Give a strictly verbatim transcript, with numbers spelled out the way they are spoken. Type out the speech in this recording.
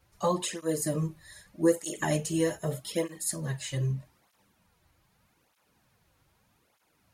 altruism with the idea of kin selection.